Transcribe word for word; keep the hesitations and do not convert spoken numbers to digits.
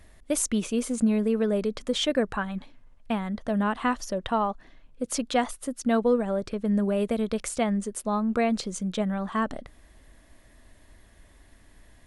This species is nearly related to the sugar pine, and, though not half so tall, it suggests its noble relative in the way that it extends its long branches in general habit.